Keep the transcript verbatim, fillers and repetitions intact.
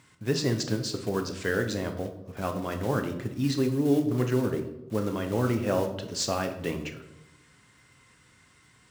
This instance affords a fair example of how the minority could easily rule the majority when the minority held to the side of danger.